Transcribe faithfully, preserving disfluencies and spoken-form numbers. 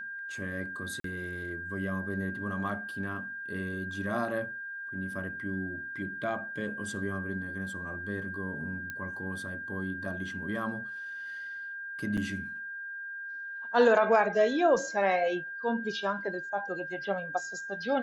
Cioè, ecco, se vogliamo prendere tipo una macchina e girare, quindi fare più, più tappe, o se vogliamo prendere, che ne so, un albergo, un qualcosa e poi da lì ci muoviamo. Che dici? Allora, guarda, io sarei complice anche del fatto che viaggiamo in bassa stagione.